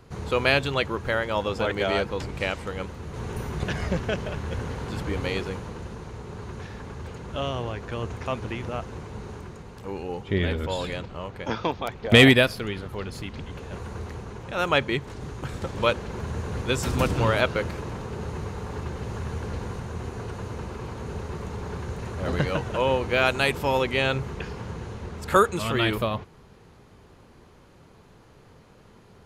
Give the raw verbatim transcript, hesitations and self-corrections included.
So imagine like repairing all those oh enemy God. vehicles and capturing them. Just be amazing. Oh my God, I can't believe that. Ooh, nightfall again. Oh, okay. Oh my God. Maybe that's the reason for the C P cap. Yeah, that might be. But this is much more epic. There we go. Oh God, nightfall again. It's curtains oh, for nightfall. you.